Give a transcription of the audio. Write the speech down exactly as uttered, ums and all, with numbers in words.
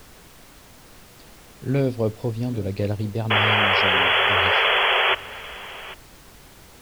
L'œuvre provient de la galerie Bernard-Lejeune, Paris.